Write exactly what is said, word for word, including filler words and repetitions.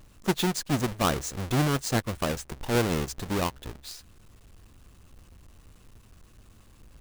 Kleczynski's advice, and do not sacrifice the Polonaise to the octaves.